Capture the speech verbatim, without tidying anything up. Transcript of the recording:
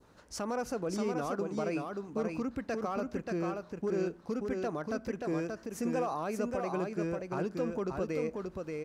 சமரச வழியை நாடும் வரை ஒரு குறிப்பிட்ட காலத்திற்கு ஒரு குறிப்பிட்ட மட்டத்திற்கு சிங்கள ஆயுதப்படைகளுக்கு அழுத்தம் கொடுப்பதே